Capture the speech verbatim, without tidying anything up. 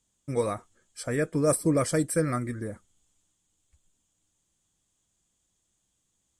Joango da, saiatu da zu lasaitzen langilea.